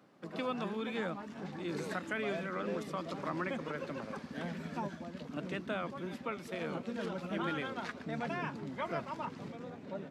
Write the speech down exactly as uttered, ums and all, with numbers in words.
ಪ್ರತಿಯೊಂದು ಊರಿಗೆ ಈ ಸರ್ಕಾರಿ ಯೋಜನೆಗಳನ್ನು ಮುಟ್ಟಿಸುವಂಥ ಪ್ರಾಮಾಣಿಕ ಪ್ರಯತ್ನ ಮಾಡೋದು ಅತ್ಯಂತ ಪ್ರಿನ್ಸಿಪಲ್ ಎಮ್ ಎಲ್ ಎ